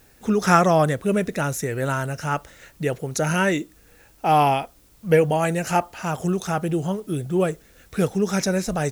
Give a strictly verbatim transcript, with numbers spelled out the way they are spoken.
คุณลูกค้ารอเนี่ยเพื่อไม่เป็นการเสียเวลานะครับเดี๋ยวผมจะให้เบลบอยเนี่ยครับพาคุณลูกค้าไปดูห้องอื่นด้วยเผื่อคุณลูกค้าจะได้สบาย